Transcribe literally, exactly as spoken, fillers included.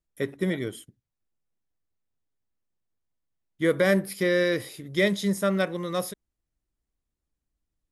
Etti mi diyorsun? Diyor ben e, genç insanlar bunu nasıl